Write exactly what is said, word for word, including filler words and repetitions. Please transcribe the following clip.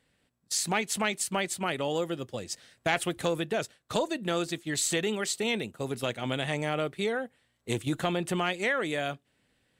Smite, smite, smite, smite all over the place. That's what COVID does. COVID knows if you're sitting or standing. COVID's like, I'm going to hang out up here. If you come into my area,